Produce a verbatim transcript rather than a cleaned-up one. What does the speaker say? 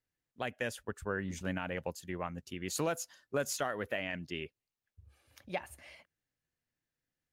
like this, which we're usually not able to do on the T V. So let's let's start with A M D. Yes.